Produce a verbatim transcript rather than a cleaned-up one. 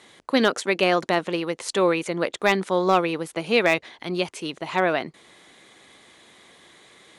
Quinnox regaled Beverly with stories in which Grenfell Lorry was the hero and Yetive the heroine.